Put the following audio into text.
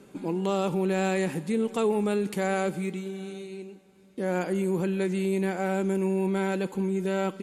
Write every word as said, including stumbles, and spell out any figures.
والله لا يهدي القوم الكافرين. يا أيها الذين آمنوا ما لكم إذا